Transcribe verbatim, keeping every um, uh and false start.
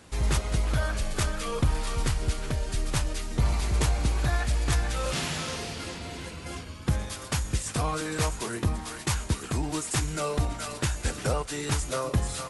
Started off great, but who was to know that love is lost?